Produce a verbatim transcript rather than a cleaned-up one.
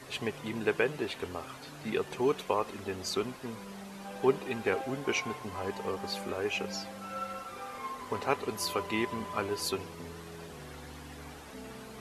ich mit ihm lebendig gemacht, die ihr tot wart in den Sünden und in der Unbeschnittenheit eures Fleisches, und hat uns vergeben alle Sünden.